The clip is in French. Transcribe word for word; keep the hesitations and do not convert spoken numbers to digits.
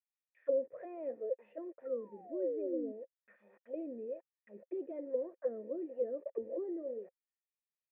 Son frère Jean-Claude Bauzélien, l'aîné, est également un relieur renommé.